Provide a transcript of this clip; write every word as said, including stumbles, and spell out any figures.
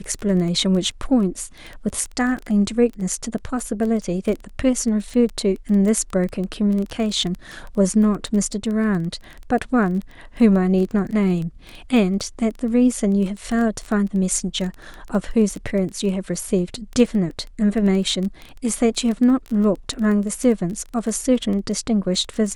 explanation which points with startling directness to the possibility that the person referred to in this broken communication was not Mister Durand, but one whom I need not name, and that the reason you have failed to find the messenger of whose appearance you have received definite information is that you have not looked among the servants of a certain distinguished visitor.